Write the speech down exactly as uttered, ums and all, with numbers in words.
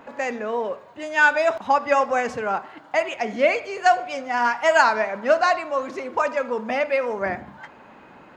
တဲ့လို့ပညာပေးဟောပြောပွဲဆိုတော့အဲ့ဒီအရေးကြီးဆုံးပညာအဲ့ဒါပဲအမျိုးသားဒီမိုကရေစီဖွဲ့ချုပ်ကိုမဲပေးဖို့ပဲ